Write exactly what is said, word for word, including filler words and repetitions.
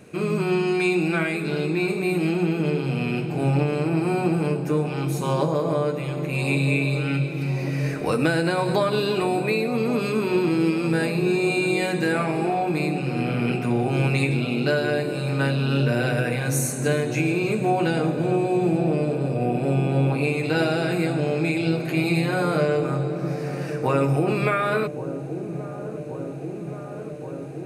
من علم إن كنتم صادقين ومن أضل ممن يدعو من دون الله من لا يستجيب له إلى يوم القيامة وهم عن